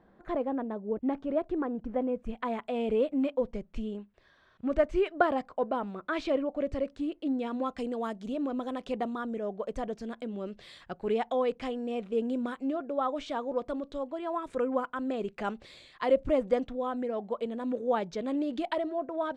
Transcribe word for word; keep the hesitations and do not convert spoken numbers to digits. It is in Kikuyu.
karegana naguo na kiria kimanyitithanĩtie aya eri ni uteti. Muteti Barack Obama aciarirwo kuri tariki inya mwaka-ini wa ngiri ĩmwe magana kenda ma mĩrongo ĩtandatũ na ĩmwe, kuria oĩkaine thĩ ng'ima ni ũndũ wa gũcagũrwo ta mũtongoria wa bũrũri wa Amerika, arĩ president wa mĩrongo ĩna na mũgwanja na ningĩ arĩ mũndũ wa